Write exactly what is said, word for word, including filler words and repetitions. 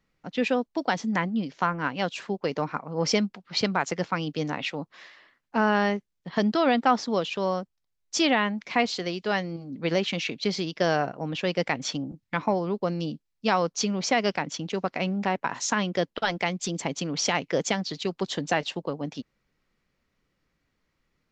啊，就是说不管是男女方啊，要出轨都好，我先不先把这个放一边来说。呃，很多人告诉我说，既然开始了一段 relationship，就是一个我们说一个感情，然后如果你要进入下一个感情，就把应该把上一个断干净，才进入下一个，这样子就不存在出轨问题。